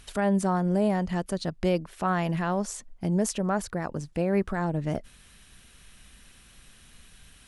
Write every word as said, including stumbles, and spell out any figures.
Friends on Land had such a big, fine house, and Mister Muskrat was very proud of it.